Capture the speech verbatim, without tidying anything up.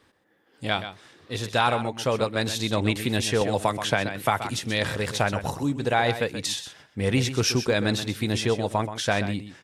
Ja. Is het daarom ook zo dat mensen die nog niet financieel onafhankelijk zijn vaak iets meer gericht zijn op groeibedrijven, iets meer risico's zoeken en mensen die financieel onafhankelijk zijn die